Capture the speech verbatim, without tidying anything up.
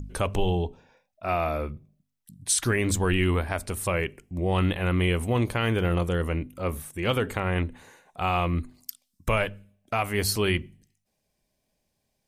couple uh, screens where you have to fight one enemy of one kind and another of an, of the other kind. Um, but obviously,